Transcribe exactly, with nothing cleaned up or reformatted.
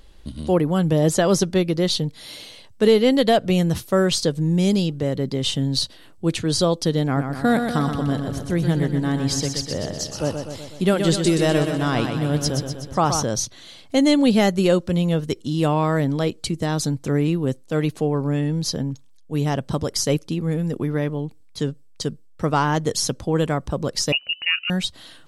mm-hmm. forty-one beds. That was a big addition. But it ended up being the first of many bed additions, which resulted in our, our current complement of three hundred ninety-six beds. But you don't just do that overnight. You know, it's a process. And then we had the opening of the E R in late two thousand three with thirty-four rooms, and we had a public safety room that we were able to, to provide that supported our public safety partners.